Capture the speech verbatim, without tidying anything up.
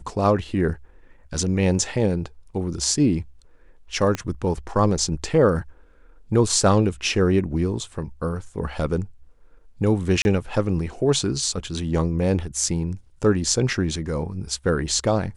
cloud here as a man's hand over the sea, charged with both promise and terror, no sound of chariot wheels from earth or heaven, no vision of heavenly horses such as a young man had seen thirty centuries ago in this very sky.